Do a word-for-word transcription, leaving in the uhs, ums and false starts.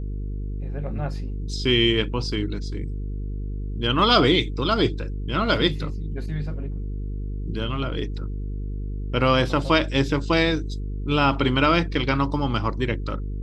Es de los nazis. Sí, es posible, sí. Yo no la vi, tú la viste. Yo no la he visto. Sí, sí, sí, yo sí vi esa película. Yo no la he visto. Pero esa fue, esa fue la primera vez que él ganó como mejor director.